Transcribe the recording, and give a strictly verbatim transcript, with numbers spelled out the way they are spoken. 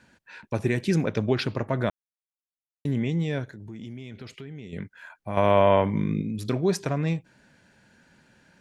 Патриотизм- это больше пропаганда. Тем не менее, как бы имеем то, что имеем. Ам, с другой стороны